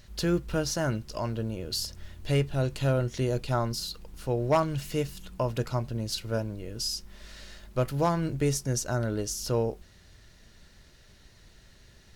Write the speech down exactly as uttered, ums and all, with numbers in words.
two percent on the news. PayPal currently accounts for one-fifth of the company's revenues. But one business analyst saw